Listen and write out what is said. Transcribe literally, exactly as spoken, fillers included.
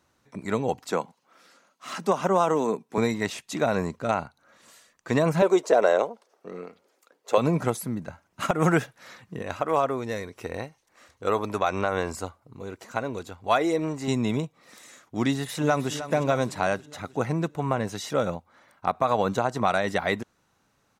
이런 거 없죠. 하도 하루하루 보내기가 쉽지가 않으니까 그냥 살고 있지 않아요? 음, 저는 그렇습니다. 하루를 예, 하루하루 그냥 이렇게 여러분도 만나면서 뭐 이렇게 가는 거죠. 와이엠지 님이 우리 집 신랑도 식당 가면 자, 자꾸 핸드폰만 해서 싫어요. 아빠가 먼저 하지 말아야지 아이들